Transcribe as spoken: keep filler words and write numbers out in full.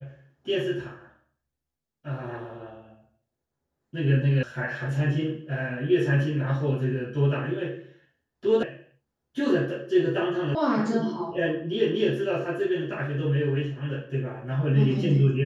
电视塔啊、那个那个海海餐厅呃粤餐厅，然后这个多大，因为多大就在这个当趟的，哇，真好。呃你也你也知道他这边的大学都没有围墙的，对吧？然后那些建筑也